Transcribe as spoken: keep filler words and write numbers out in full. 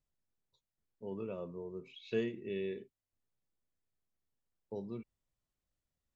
Olur abi olur. Şey e, olur.